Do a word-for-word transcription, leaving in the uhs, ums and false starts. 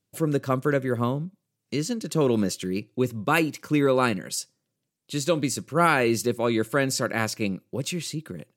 from the comfort of your home isn't a total mystery with Byte clear aligners. Just don't be surprised if all your friends start asking, what's your secret?